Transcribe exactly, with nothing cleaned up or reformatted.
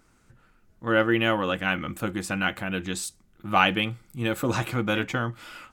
wherever, you know, where like I'm, I'm focused on not kind of just vibing, you know, for lack of a better term.